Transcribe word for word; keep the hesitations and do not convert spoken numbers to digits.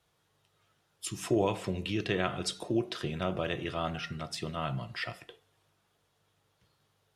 Zuvor fungierte er als Co-Trainer bei der iranischen Nationalmannschaft.